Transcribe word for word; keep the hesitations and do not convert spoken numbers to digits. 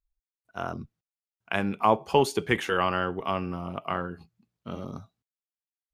Um, and I'll post a picture on our on uh, our uh,